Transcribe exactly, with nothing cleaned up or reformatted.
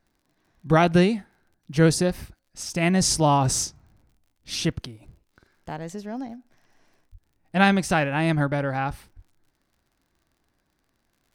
Bradley Joseph Stanislaus Shipke. That is his real name. And I'm excited. I am her better half.